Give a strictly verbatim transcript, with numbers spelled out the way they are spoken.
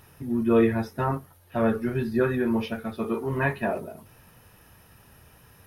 بودایی هستم توجه زیادی به مشخصات او نکردم.